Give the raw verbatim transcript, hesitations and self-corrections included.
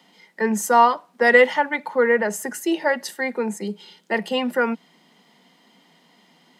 and saw that it had recorded a sixty hertz frequency that came from